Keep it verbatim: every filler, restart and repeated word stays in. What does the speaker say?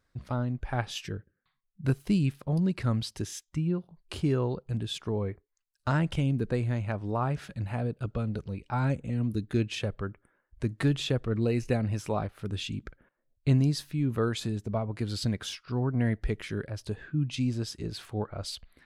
and find pasture. The thief only comes to steal, kill, and destroy. I came that they may have life and have it abundantly. I am the good shepherd. The good shepherd lays down his life for the sheep. In these few verses, the Bible gives us an extraordinary picture as to who Jesus is for us.